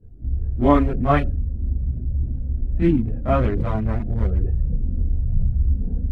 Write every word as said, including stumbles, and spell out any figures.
one that might feed others on that word.